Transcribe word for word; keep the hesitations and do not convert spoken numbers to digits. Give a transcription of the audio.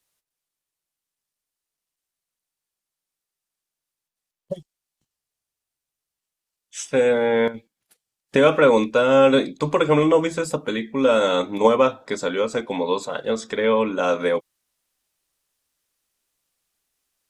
Este, te iba a preguntar, ¿tú por ejemplo no viste esta película nueva que salió hace como dos años, creo, la de...